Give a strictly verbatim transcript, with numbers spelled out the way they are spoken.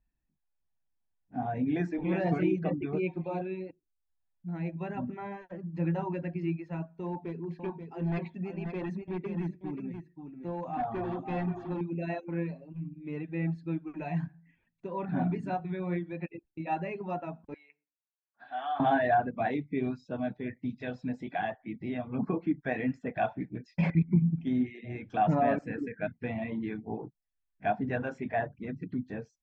हाँ, इंग्लिश और इंग्लिश ऐसे थोड़ी ही जैसे कमजोर। कि एक बार, हाँ एक बार अपना झगड़ा हो गया था किसी के साथ, तो पे, उसके नेक्स्ट दिन ही पेरेंट्स मीटिंग थी स्कूल में। तो आपके जो पेरेंट्स को भी बुलाया और मेरे पेरेंट्स को भी बुलाया। तो और हम भी हाँ साथ में वहीं पे खड़े थे। याद है एक बात आपको ये? हाँ हाँ, याद है भाई। फिर उस समय फिर टीचर्स ने शिकायत की थी हम लोगों की, पेरेंट्स से काफी कुछ, कि क्लास में हाँ ऐसे ऐसे करते हैं ये वो। काफी ज्यादा शिकायत किए थे टीचर्स।